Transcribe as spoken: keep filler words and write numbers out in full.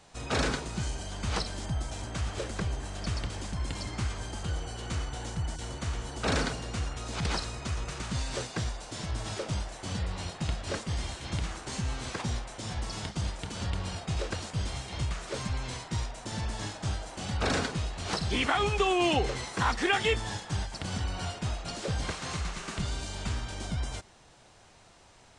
リバウンドを桜木。